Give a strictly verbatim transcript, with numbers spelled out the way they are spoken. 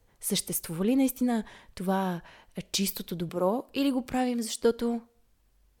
Съществува ли наистина това чистото добро или го правим, защото